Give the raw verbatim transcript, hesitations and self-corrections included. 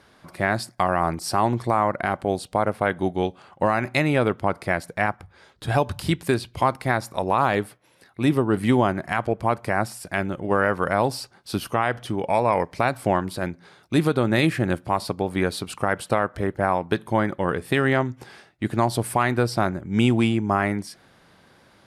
Podcasts are on SoundCloud, Apple, Spotify, Google, or on any other podcast app. To help keep this podcast alive, leave a review on Apple Podcasts and wherever else. Subscribe to all our platforms and leave a donation if possible via Subscribestar, PayPal, Bitcoin, or Ethereum. You can also find us on MeWe, Minds,